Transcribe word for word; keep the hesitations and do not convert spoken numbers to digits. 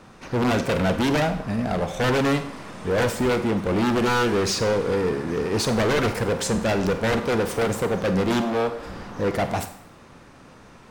Es una alternativa eh, a los jóvenes de ocio, tiempo libre, de, eso, eh, de esos valores que representa el deporte, de esfuerzo, compañerismo, eh, capacidad.